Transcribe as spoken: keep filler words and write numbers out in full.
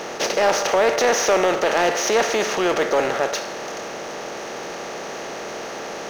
erst heute, sondern bereits sehr viel früher begonnen hat.